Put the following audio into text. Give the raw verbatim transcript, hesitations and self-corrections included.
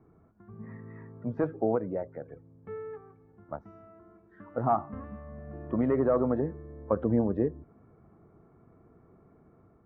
तुम सिर्फ over react कर रहे हो बस। और हाँ, तुम ही लेके जाओगे मुझे और तुम ही मुझे